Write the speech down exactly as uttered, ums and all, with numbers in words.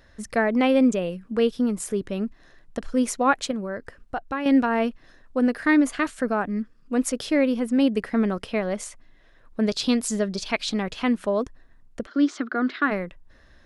guard night and day, waking and sleeping, the police watch and work, but by and by, when the crime is half forgotten, when security has made the criminal careless, when the chances of detection are tenfold, the police have grown tired.